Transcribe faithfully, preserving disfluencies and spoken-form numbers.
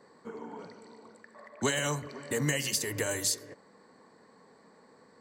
Well, the Magister does.